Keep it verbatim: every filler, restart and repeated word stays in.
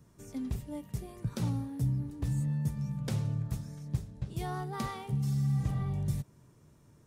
inflicting harms. You're like